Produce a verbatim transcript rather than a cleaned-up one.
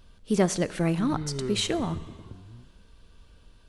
He does look very hot, to be sure.